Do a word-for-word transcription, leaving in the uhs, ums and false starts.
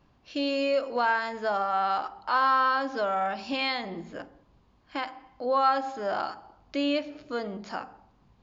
He on the other hand was different.